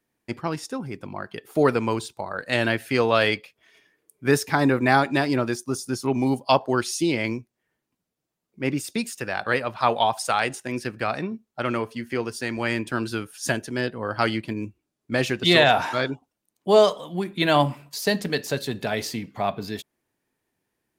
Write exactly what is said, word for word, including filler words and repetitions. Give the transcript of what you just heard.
they probably still hate the market for the most part. And I feel like this kind of now, now, you know, this, this, this little move up we're seeing maybe speaks to that, right? Of how offsides things have gotten. I don't know if you feel the same way in terms of sentiment or how you can measure the yeah. social side. Well, we, you know, sentiment's such a dicey proposition.